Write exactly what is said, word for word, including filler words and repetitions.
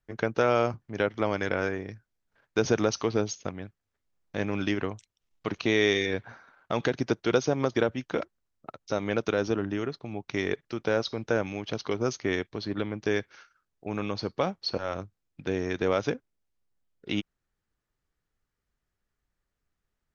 Me encanta mirar la manera de, de hacer las cosas también en un libro, porque aunque arquitectura sea más gráfica, también a través de los libros como que tú te das cuenta de muchas cosas que posiblemente uno no sepa, o sea, de, de base.